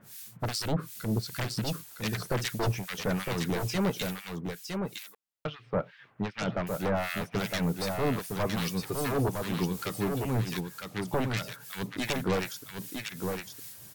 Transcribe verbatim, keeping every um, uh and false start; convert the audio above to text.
разрыв, как бы сократить. Это, кстати, очень большая, на мой взгляд, тема, и, на мой взгляд, тема, и кажется, не знаю, там, для специальных психологов, возможно, социологов, как вы думаете, вот как вы думаете, вот Игорь говорит, что, вот Игорь говорит, что